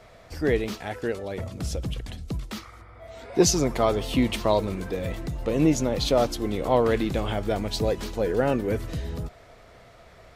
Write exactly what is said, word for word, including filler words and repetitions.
creating accurate light on the subject. This doesn't cause a huge problem in the day, but in these night shots when you already don't have that much light to play around with,